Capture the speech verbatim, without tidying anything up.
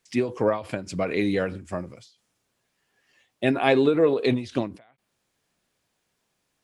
steel corral fence about eighty yards in front of us. And I literally, and he's going fast.